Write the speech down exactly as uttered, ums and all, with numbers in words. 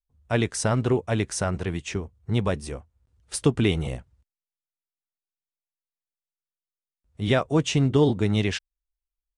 Александру Александровичу Небадзё. Вступление. Я очень долго не решал.